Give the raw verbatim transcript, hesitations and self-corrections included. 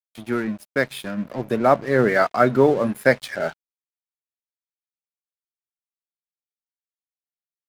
your inspection of the lab area, I'll go and fetch her.